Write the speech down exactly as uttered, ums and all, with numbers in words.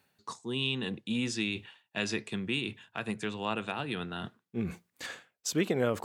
clean and easy as it can be, I think there's a lot of value in that. Mm. Speaking of